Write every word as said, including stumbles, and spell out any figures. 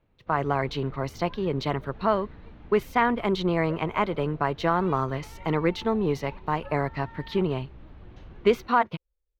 by Lara Jean Korsecki and Jennifer Pope, with sound engineering and editing by John Lawless and original music by Erica Percunier. This podcast